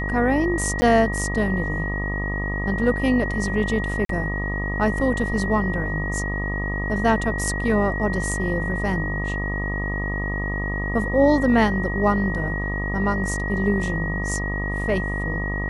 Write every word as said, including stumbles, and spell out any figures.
Karain stared stonily, and looking at his rigid figure, I thought of his wanderings, of that obscure odyssey of revenge. Of all the men that wander amongst illusions, faithful,